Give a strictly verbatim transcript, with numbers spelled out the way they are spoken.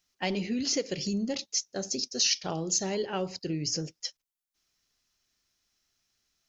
Eine Hülse verhindert, dass sich das Stahlseil aufdröselt.